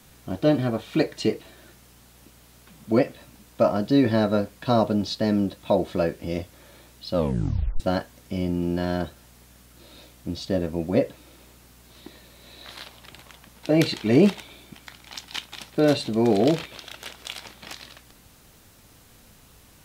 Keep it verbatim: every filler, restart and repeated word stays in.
I don't have a flick tip whip, but I do have a carbon stemmed pole float here, so that in uh, instead of a whip. Basically, first of all,